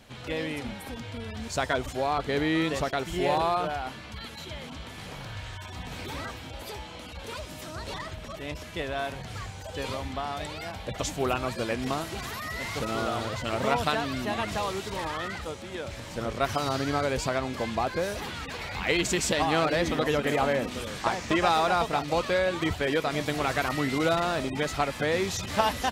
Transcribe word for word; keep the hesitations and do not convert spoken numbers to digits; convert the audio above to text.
Kevin. Saca el foie, Kevin. Despierta. Saca el foie. Tienes que dar este romba, venga. Estos fulanos del Enma. Se nos, se nos rajan. Se, se ha agachado al último momento, tío. Se nos rajan a la mínima que le sacan un combate. Ahí sí, señor, ah, eso es lo que yo quería ver. Activa ahora Fran Bottle. Dice, yo también tengo una cara muy dura. En inglés, hard face.